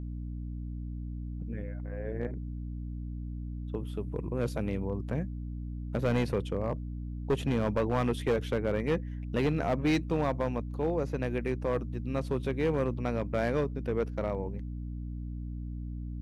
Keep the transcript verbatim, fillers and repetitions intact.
नहीं अरे, शुभ शुभ बोलो, ऐसा नहीं बोलते हैं। ऐसा नहीं सोचो आप, कुछ नहीं हो, भगवान उसकी रक्षा करेंगे। लेकिन अभी तुम आप मत कहो ऐसे नेगेटिव थॉट, जितना सोचोगे और उतना घबराएगा उतनी तबीयत खराब होगी।